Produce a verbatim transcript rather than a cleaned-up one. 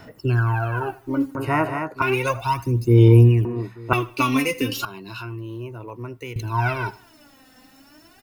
แล้วมันแค่ครั้งนี้เราพลาดจริงๆเราเราไม่ได้ตื่นสายนะครั้งนี้แต่รถมันติดอะ